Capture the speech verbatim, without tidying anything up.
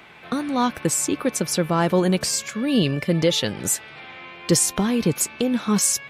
unlock the secrets of survival in extreme conditions. Despite its inhospitable